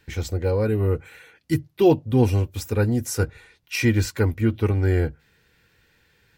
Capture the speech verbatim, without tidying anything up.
сейчас наговариваю, и тот должен распространиться через компьютерные